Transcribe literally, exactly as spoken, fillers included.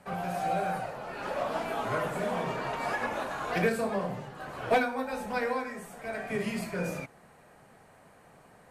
Me dê sua mão. Olha, uma das maiores características